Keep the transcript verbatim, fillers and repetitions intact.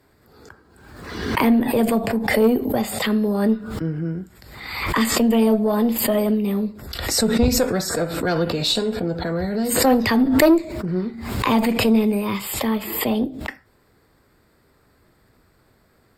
Um, Liverpool two, West Ham one. Mm-hmm. Aston Villa one, Fulham nil. So who's at risk of relegation from the Premier League? Southampton, mm-hmm. Everton and Leicester, I think.